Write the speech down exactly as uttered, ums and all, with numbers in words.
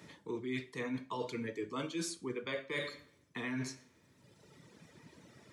will be ten alternated lunges with a backpack and